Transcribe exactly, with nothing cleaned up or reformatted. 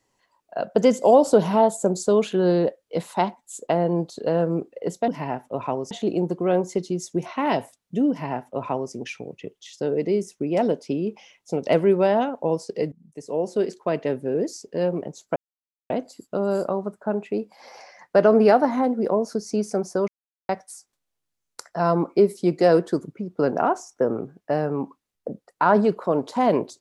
Uh, but it also has some social effects, and um, especially have a house. Especially in the growing cities, we have do have a housing shortage. So it is reality. It's not everywhere. Also, it, this also is quite diverse um, and spread uh, over the country. But on the other hand, we also see some social effects. Um, if you go to the people and ask them, um, are you content